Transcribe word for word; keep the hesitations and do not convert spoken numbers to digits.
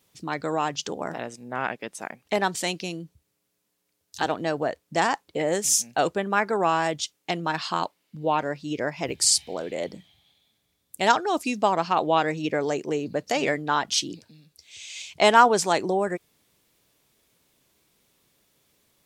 my garage door. That is not a good sign. And I'm thinking, I don't know what that is. Mm-hmm. Opened my garage and my hot water heater had exploded. And I don't know if you've bought a hot water heater lately, but they are not cheap. Mm-hmm. And I was like, Lord,